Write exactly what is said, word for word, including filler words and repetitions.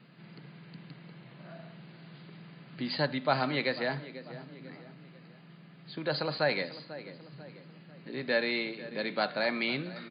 Bisa dipahami ya guys ya. Sudah selesai guys. Jadi dari dari baterai min